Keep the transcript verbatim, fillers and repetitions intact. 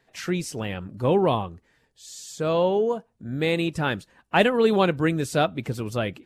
tree slam go wrong so many times. I don't really want to bring this up because it was like